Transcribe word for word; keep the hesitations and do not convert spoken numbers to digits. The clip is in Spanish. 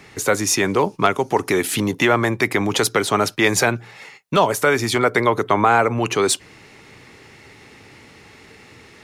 estás diciendo, Marco, porque definitivamente que muchas personas piensan, no, esta decisión la tengo que tomar mucho después.